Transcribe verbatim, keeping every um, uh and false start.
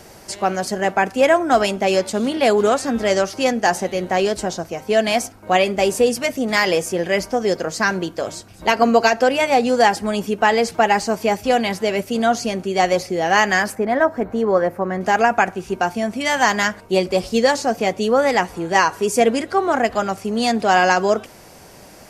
Cuando se repartieron noventa y ocho mil euros entre doscientas setenta y ocho asociaciones, cuarenta y seis vecinales y el resto de otros ámbitos. La convocatoria de ayudas municipales para asociaciones de vecinos y entidades ciudadanas tiene el objetivo de fomentar la participación ciudadana y el tejido asociativo de la ciudad y servir como reconocimiento a la labor que